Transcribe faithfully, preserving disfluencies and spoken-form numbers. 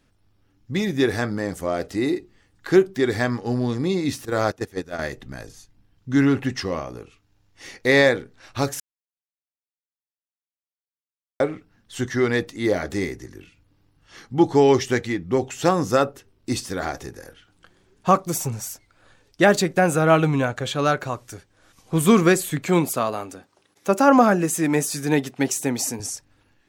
Bir dirhem menfaati, kırk dirhem umumi istirahate feda etmez. Gürültü çoğalır. Eğer haksız sükunet iade edilir. Bu koğuştaki doksan zat istirahat eder. Haklısınız. Gerçekten zararlı münakaşalar kalktı. Huzur ve sükun sağlandı. Tatar Mahallesi mescidine gitmek istemişsiniz.